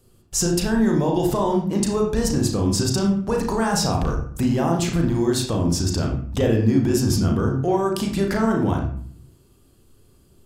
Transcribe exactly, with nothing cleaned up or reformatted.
So turn your mobile phone into a business phone system with Grasshopper, the entrepreneur's phone system. Get a new business number or keep your current one.